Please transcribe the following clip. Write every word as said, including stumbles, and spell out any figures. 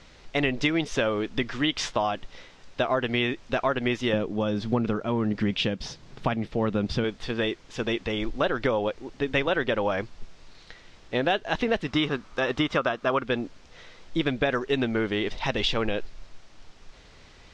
And in doing so, the Greeks thought that, Artemi that Artemisia was one of their own Greek ships fighting for them, so, so they so they, they let her go away. They, they let her get away. And that I think that's a, de a detail that, that would have been even better in the movie if, had they shown it.